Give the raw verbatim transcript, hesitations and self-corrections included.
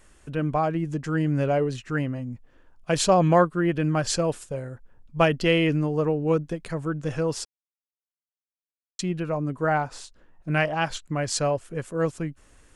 It embodied the dream that I was dreaming. I saw Marguerite and myself there, by day in the little wood that covered the hillside, seated on the grass, and I asked myself if earthly